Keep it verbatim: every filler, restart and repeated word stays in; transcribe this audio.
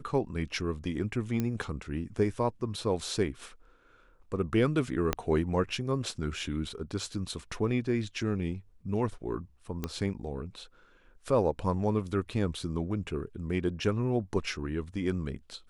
difficult nature of the intervening country, they thought themselves safe. But a band of Iroquois marching on snowshoes a distance of twenty days' journey northward from the Saint Lawrence fell upon one of their camps in the winter and made a general butchery of the inmates.